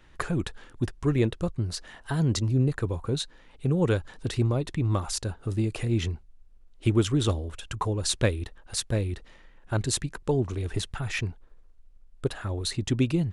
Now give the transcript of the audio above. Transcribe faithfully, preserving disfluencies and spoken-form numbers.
coat with brilliant buttons, and new knickerbockers, in order that he might be master of the occasion. He was resolved to call a spade a spade, and to speak boldly of his passion. But how was he to begin?